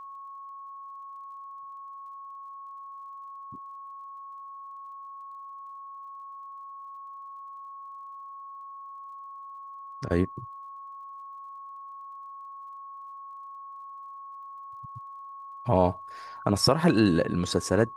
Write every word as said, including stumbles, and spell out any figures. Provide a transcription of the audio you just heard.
ايوه. اه، انا الصراحه ال- المسلسلات